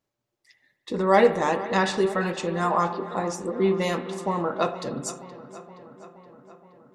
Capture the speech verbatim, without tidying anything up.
To the right of that, Ashley Furniture now occupies the revamped former Upton's.